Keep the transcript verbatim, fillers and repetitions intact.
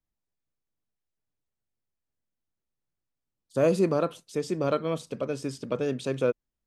Saya sih berharap, saya sih berharap memang secepatnya, sih, secepatnya bisa bisa